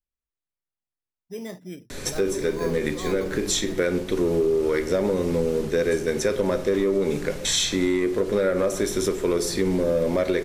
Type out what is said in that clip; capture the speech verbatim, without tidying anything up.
Universitățile de medicină, cât și pentru examenul de rezidențiat, o materie unică. Și propunerea noastră este să folosim marile